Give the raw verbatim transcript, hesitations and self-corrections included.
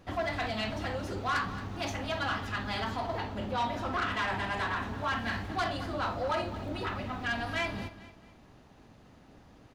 คนจะทำยังไงเพราะฉันรู้สึกว่าเนี่ยฉันเรียกมาหลายครั้งแล้วแล้วเขาก็แบบเหมือนยอมให้เขาด่าด่าด่าด่าด่าทุกวันน่ะทุกวันนี้คือแบบโอ๊ยกูไม่อยากไปทำงานแล้วแม่